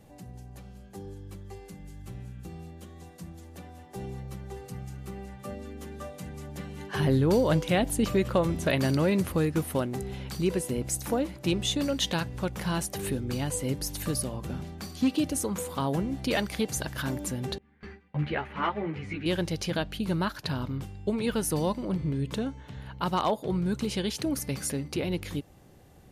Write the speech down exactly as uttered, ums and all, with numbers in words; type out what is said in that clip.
Hallo und herzlich willkommen zu einer neuen Folge von Lebe selbstvoll, dem Schön und Stark Podcast für mehr Selbstfürsorge. Hier geht es um Frauen, die an Krebs erkrankt sind, um die Erfahrungen, die sie während der Therapie gemacht haben, um ihre Sorgen und Nöte, aber auch um mögliche Richtungswechsel, die eine Krebs